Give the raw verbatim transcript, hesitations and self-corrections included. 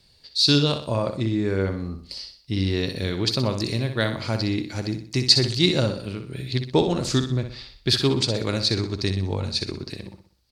sider, og i, øh, i uh, Wisdom of the Enneagram har de, har de detaljeret, altså, hele bogen er fyldt med beskrivelser af, hvordan ser det ud på det niveau, hvordan ser det ud på det niveau.